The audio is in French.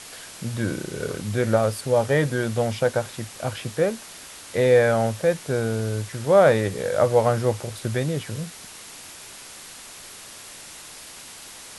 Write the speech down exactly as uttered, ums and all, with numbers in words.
de, de la soirée de, dans chaque archi- archipel. Et euh, en fait, euh, tu vois, et avoir un jour pour se baigner, tu vois.